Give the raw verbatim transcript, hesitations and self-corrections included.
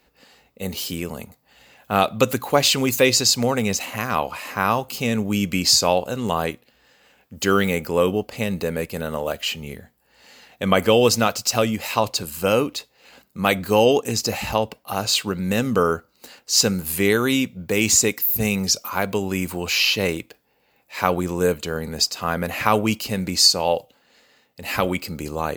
and healing. Uh, but the question we face this morning is how? How can we be salt and light during a global pandemic in an election year? And my goal is not to tell you how to vote. My goal is to help us remember some very basic things I believe will shape how we live during this time and how we can be salt and how we can be light.